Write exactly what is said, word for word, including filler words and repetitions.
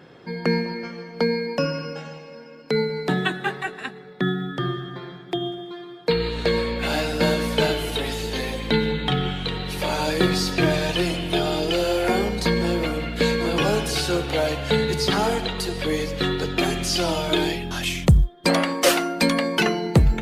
It's hard to breathe, but that's alright. Hush.